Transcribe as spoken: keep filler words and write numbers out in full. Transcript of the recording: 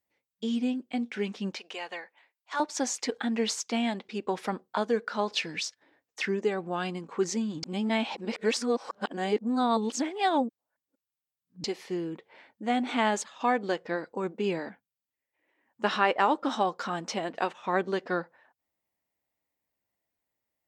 Eating and drinking together helps us to understand people from other cultures through their wine and cuisine. To food than has hard liquor or beer. The high alcohol content of hard liquor